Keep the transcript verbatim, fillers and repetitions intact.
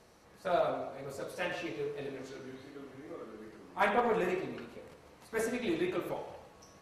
So, you know, substantiative elements. I'm talking about lyrical meaning here, specifically lyrical form.